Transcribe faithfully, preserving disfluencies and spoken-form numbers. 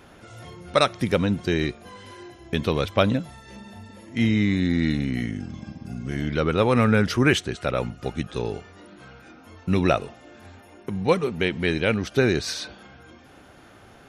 prácticamente en toda España. Y, y la verdad, bueno, en el sureste estará un poquito nublado. Bueno, me, me dirán ustedes,